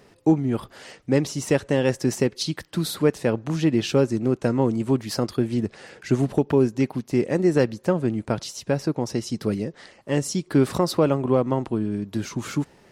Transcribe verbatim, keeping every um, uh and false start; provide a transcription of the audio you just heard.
au mur. Même si certains restent sceptiques, tous souhaitent faire bouger les choses et notamment au niveau du centre-ville. Je vous propose d'écouter un des habitants venus participer à ce conseil citoyen, ainsi que François Langlois, membre de Chouf Chouf.